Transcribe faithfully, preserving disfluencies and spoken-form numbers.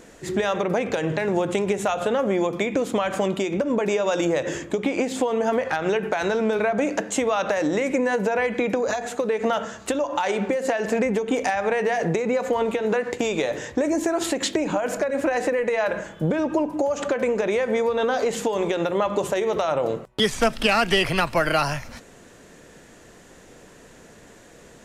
Display यहाँ पर भाई कंटेंट वॉचिंग के हिसाब से ना Vivo टी टू स्मार्टफोन की एकदम बढ़िया वाली है, क्योंकि इस फोन में हमें एमोलेड पैनल मिल रहा है भाई, अच्छी बात है। लेकिन जरा टी टू एक्स को देखना, चलो आईपीएस एलसीडी जो कि एवरेज है दे दिया फोन के अंदर, ठीक है, लेकिन सिर्फ साठ हर्ट्ज का रिफ्रेश रेट है यार, बिल्कुल कॉस्ट कटिंग करी है Vivo ने ना इस फोन के अंदर, मैं आपको सही बता रहा हूँ। ये सब क्या देखना पड़ रहा है।